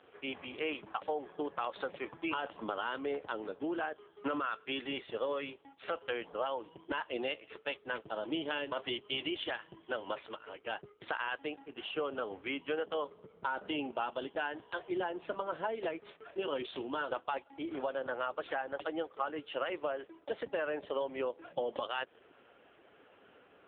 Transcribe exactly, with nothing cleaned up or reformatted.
T V A taong two thousand fifteen at marami ang nagulat na mapili si Roy sa third round na ine-expect ng karamihan mapipili siya ng mas maaga. Sa ating edisyon ng video na to, ating babalikan ang ilan sa mga highlights ni Roy Sumang. Kapag iiwanan na nga ba siya ng kanyang college rival na si Terence Romeo o baka